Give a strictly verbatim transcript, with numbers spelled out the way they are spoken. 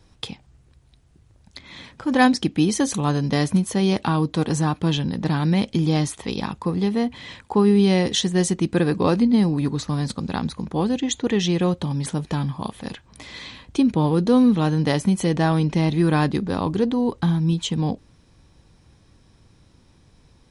Kao dramski pisac, Vladan Desnica je autor zapažene drame Ljestve Jakovljeve, koju je šezdeset prve. godine u Jugoslovenskom dramskom pozorištu režirao Tomislav Tannhofer. Tim povodom Vladan Desnica je dao intervju Radiju Beogradu, a mi ćemo